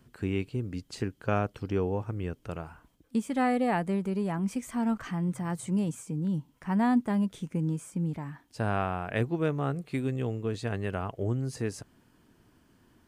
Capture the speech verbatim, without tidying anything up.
그에게 미칠까 두려워함이었더라. 이스라엘의 아들들이 양식 사러 간 자 중에 있으니 가나안 땅에 기근이 있음이라. 자, 애굽에만 기근이 온 것이 아니라 온 세상